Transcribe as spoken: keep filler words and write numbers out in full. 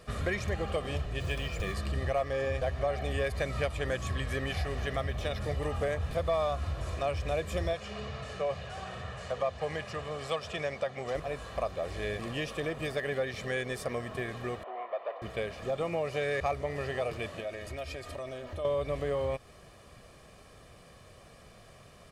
Byliśmy gotowi, wiedzieliśmy z kim gramy, jak ważny jest ten pierwszy mecz w Lidze Mistrzów, gdzie mamy ciężką grupę. Chyba nasz najlepszy mecz to chyba po meczu z Olsztynem, tak mówię, ale prawda, że jeszcze lepiej zagrywaliśmy niesamowity blok. Ataku też. Wiadomo, że Halbong może grać lepiej, ale z naszej strony to no było